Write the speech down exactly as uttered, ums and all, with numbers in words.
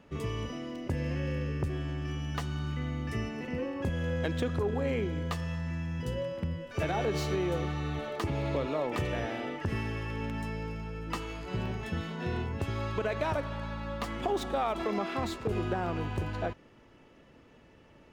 and took away. And I done slept for a long time. But I got a postcard from a hospital down in Kentucky.